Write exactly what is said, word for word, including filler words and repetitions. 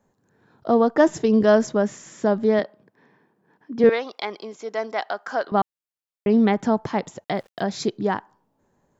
A worker's fingers were severed during an incident that occurred while repairing metal pipes at a shipyard.